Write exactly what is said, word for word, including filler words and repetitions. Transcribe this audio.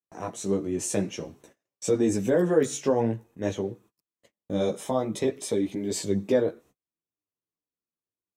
absolutely essential. So these are very, very strong metal, uh, fine tipped, so you can just sort of get it